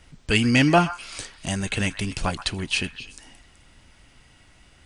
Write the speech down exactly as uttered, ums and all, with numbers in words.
beam member and the connecting plate to which it